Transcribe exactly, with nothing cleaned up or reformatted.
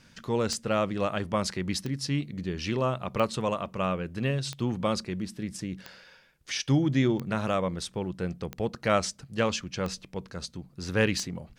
škole strávila aj v Banskej Bystrici, kde žila a pracovala a práve dnes tu v Banskej Bystrici v štúdiu nahrávame spolu tento podcast, ďalšiu časť podcastu z Verissimo.